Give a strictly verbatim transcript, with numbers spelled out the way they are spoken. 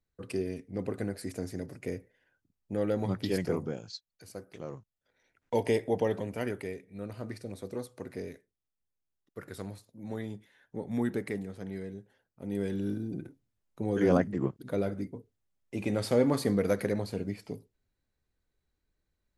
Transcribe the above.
porque, no porque no existan, sino porque no lo hemos No quieren que los visto. veas. Exacto. Claro. O que, o por el contrario, que no nos han visto nosotros porque, porque somos muy, muy pequeños a nivel, a nivel como El del galáctico. galáctico. Y que no sabemos si en verdad queremos ser vistos.